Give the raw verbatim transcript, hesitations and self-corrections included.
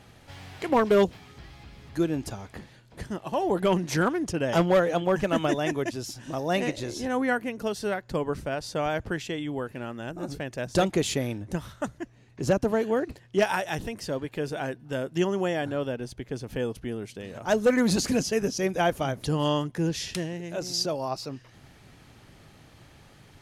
Good morning, Bill. Guten Tag. Oh, we're going German today. I'm wor- I'm working on my languages. My languages. You know, we are getting close to Oktoberfest, so I appreciate you working on that. That's fantastic. Dankeschön. Is that the right word? Yeah, I, I think so, because I, the the only way I know that is because of Felix Bueller's Day Off. I literally was just going to say the same high five. Dankeschön. That's so awesome.